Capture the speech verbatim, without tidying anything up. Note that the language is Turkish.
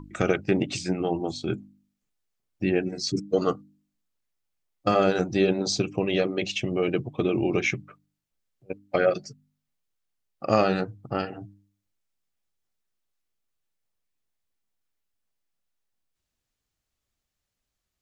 Karakterin ikizinin olması. Diğerinin sırf onu. Aynen, diğerinin sırf onu yenmek için böyle bu kadar uğraşıp hayatı. Aynen, aynen.